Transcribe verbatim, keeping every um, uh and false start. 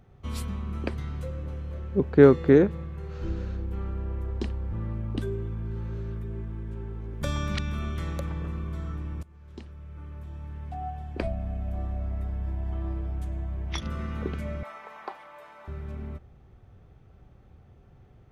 okay okay